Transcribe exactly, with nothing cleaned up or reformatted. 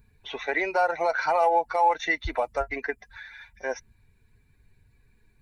suferind, dar la, ca, la, ca orice echipă, atât din cât